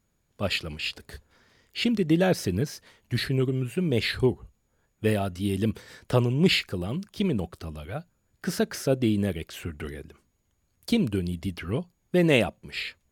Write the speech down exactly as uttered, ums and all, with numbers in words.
başlamıştık. Şimdi dilerseniz düşünürümüzü meşhur veya diyelim tanınmış kılan kimi noktalara kısa kısa değinerek sürdürelim. Kim Denis Diderot ve ne yapmış?